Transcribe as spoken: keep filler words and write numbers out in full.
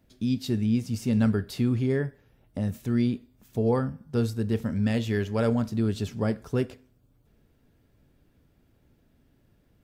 each of these. You see a number two here and three, four. Those are the different measures. What I want to do is just right click